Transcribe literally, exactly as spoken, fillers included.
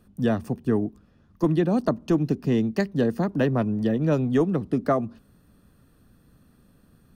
và phục vụ. Cùng với đó tập trung thực hiện các giải pháp đẩy mạnh giải ngân vốn đầu tư công,